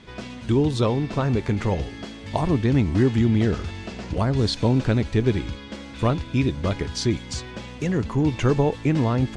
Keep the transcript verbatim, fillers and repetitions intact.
dual zone climate control, auto dimming rear view mirror, wireless phone connectivity, front heated bucket seats, intercooled turbo inline